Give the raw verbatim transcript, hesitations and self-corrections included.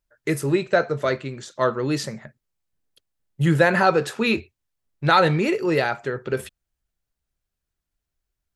it's leaked that the Vikings are releasing him. You then have a tweet, not immediately after, but a few